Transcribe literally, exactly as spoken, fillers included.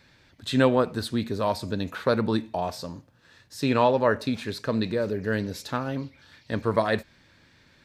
But you know what? This week has also been incredibly awesome. Seeing all of our teachers come together during this time and provide